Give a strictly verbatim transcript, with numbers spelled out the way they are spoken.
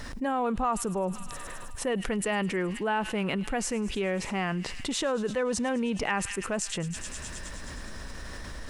"No, impossible," said Prince Andrew, laughing and pressing Pierre's hand, to show that there was no need to ask the question.